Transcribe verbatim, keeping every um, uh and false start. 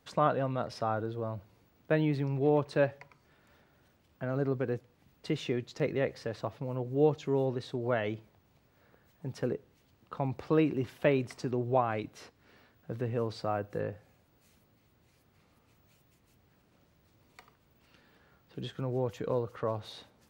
slightly on that side as well. Then using water and a little bit of tissue to take the excess off. I want to water all this away until it completely fades to the white of the hillside there. So just going to water it all across.